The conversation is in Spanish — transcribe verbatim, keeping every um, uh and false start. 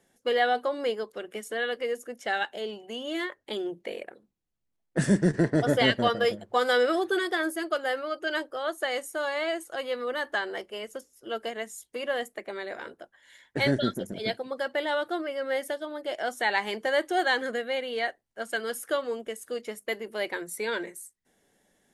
peleaba conmigo porque eso era lo que yo escuchaba el día entero. O sea, cuando, cuando a mí me gusta una canción, cuando a mí me gusta una cosa, eso es, óyeme, una tanda, que eso es lo que respiro desde que me levanto. Entonces, ella como que pelaba conmigo y me decía como que, o sea, la gente de tu edad no debería, o sea, no es común que escuche este tipo de canciones.